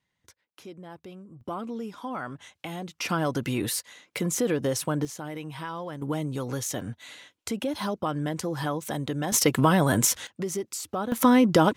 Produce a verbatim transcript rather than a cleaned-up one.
Kidnapping, bodily harm, and child abuse. Consider this when deciding how and when you'll listen. To get help on mental health and domestic violence, visit Spotify dot